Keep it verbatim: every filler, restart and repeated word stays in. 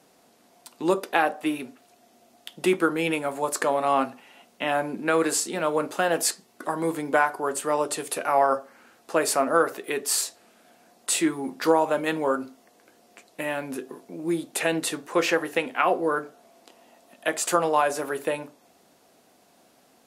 look at the deeper meaning of what's going on and notice, you know, when planets are moving backwards relative to our place on Earth, it's to draw them inward, and we tend to push everything outward, externalize everything,